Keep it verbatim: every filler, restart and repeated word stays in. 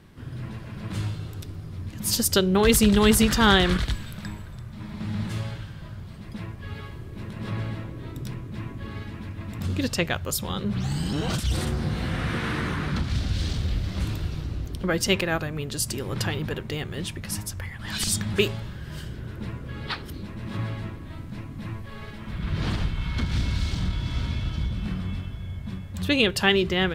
It's just a noisy, noisy time. I'm gonna take out this one. By take it out, I mean just deal a tiny bit of damage, because it's apparently how it's just gonna be. Speaking of tiny damage,